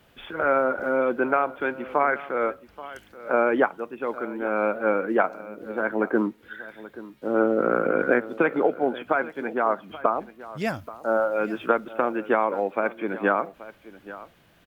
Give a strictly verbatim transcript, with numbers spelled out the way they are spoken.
Uh, uh, de naam vijfentwintig, uh, uh, ja, dat is ook een, uh, uh, ja, dat is eigenlijk een, uh, heeft betrekking op ons vijfentwintigjarig bestaan. Ja. Uh, dus wij bestaan dit jaar al vijfentwintig jaar.